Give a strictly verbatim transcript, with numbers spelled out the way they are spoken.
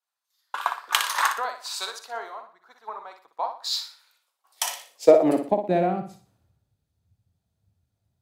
Great, so let's carry on. We quickly want to make the box. So I'm going to pop that out.